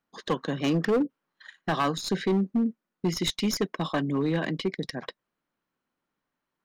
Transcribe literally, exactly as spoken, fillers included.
Dr Henkel herauszufinden, wie sich diese Paranoia entwickelt hat.